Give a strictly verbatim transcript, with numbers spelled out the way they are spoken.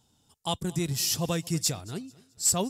আপনাদের সবাইকে জানাই সাউথ